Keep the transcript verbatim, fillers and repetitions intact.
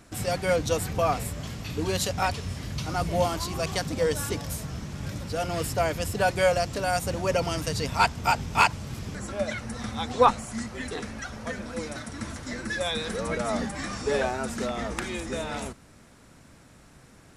See a girl just passed. The way she act and I go on, she's a category six. She don't know star. If you see that girl, I tell her, I say the weatherman says she hot, hot, hot. Yeah. What? Yeah, yeah, yeah.